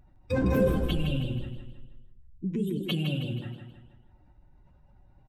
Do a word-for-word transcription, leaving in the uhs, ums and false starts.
Big game. Big game.